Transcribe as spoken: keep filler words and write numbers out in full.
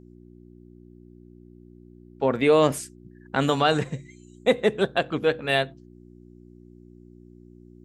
Por Dios, ando mal de la cultura general.